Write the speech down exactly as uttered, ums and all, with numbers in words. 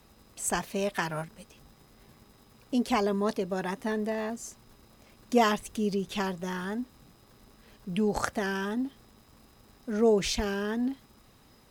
صفحه قرار بدید. این کلمات عبارتند از گردگیری کردن، دوختن، روشن،